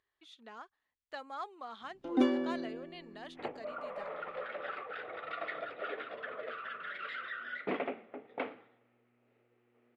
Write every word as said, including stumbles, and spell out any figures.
દેશના તમામ મહાન પુસ્તકાલયોને નષ્ટ કરી દીધા.